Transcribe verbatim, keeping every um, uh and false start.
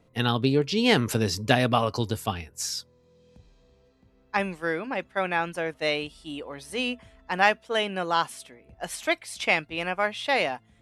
and I'll be your G M for this diabolical defiance. I'm Rue, my pronouns are they, he, or z, and I play Nalastri, a Strix champion of Arshea,